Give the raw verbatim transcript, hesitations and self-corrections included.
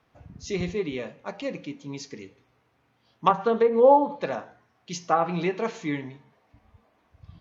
se referia àquele que tinha escrito. Mas também outra que estava em letra firme.